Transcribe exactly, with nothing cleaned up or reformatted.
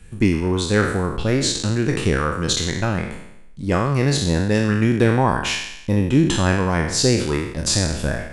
Beaver was therefore placed under the care of Mister McKnight. Young and his men then renewed their march, and in due time arrived safely at Santa Fe.